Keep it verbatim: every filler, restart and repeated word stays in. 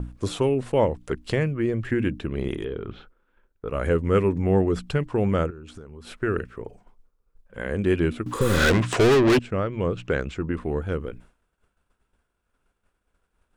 The sole fault that can be imputed to me is that I have meddled more with temporal matters than with spiritual, and it is a crime for which I must answer before heaven.